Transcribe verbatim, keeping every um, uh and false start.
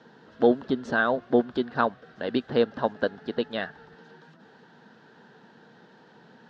bốn chín sáu bốn chín không để biết thêm thông tin chi tiết nha.